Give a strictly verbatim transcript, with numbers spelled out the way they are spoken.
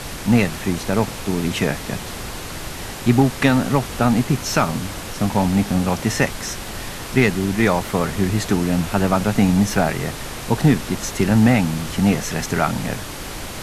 nedfrysta råttor i köket. I boken Råttan i pizzan, som kom nittonhundraåttiosex, redogjorde jag för hur historien hade vandrat in i Sverige och knutits till en mängd kinesrestauranger.